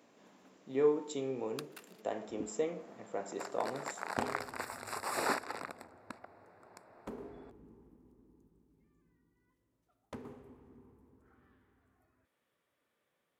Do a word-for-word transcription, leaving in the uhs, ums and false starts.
Leong Chee Mun, Tan Kim Seng and Francis Thomas.